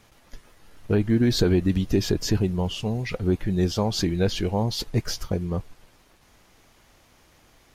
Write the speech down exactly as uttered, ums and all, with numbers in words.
Régulus avait débité cette série de mensonges avec une aisance et une assurance extrêmes.